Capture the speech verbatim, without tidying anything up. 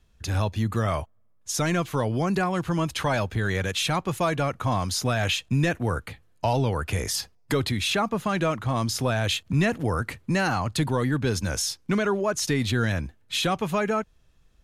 to help you grow. Sign up for a one dollar per month trial period at shopify.com slash network, all lowercase. Go to shopify.com slash network now to grow your business, no matter what stage you're in. Shopify dot com